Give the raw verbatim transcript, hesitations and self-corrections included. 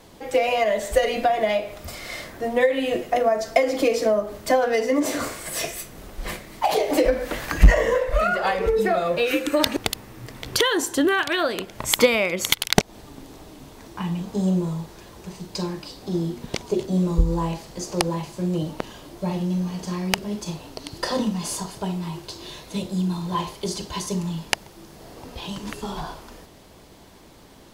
Day and I study by night. The nerdy, I watch educational television until six. I can't do. I'm emo. eight o'clock. Toast, not really. Stairs. I'm an emo with a dark E. The emo life is the life for me. Writing in my diary by day, cutting myself by night. The emo life is depressingly painful.